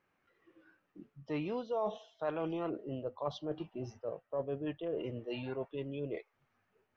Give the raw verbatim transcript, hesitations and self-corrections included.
The use of phenol in the cosmetic is prohibited in the European Union.